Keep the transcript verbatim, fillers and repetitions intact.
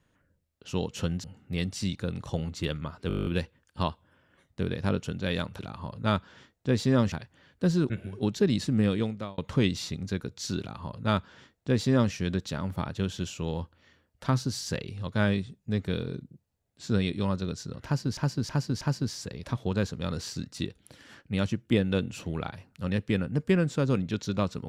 所存在年纪跟空间嘛，对不对？好，对不对？它的存在样态啦，哈。那在现象学，但是 我, 我这里是没有用到退行这个字啦，哈。那在现象学的讲法就是说，他是谁？我刚才那个世人也用到这个词，他是他是他是他是谁？他活在什么样的世界？你要去辨认出来，然后你要辨认，那辨认出来之后，你就知道怎么